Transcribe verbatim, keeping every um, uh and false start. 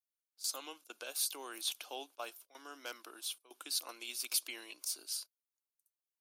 Some of the best stories told by former members focus on these experiences.